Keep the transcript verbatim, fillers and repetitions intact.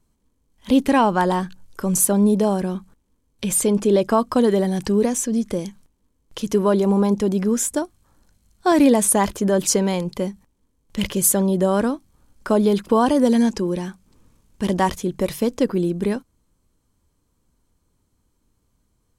Ritrovala con sogni d'oro e senti le coccole della natura su di te. Che tu voglia un momento di gusto o rilassarti dolcemente, perché Sogni d'Oro coglie il cuore della natura per darti il perfetto equilibrio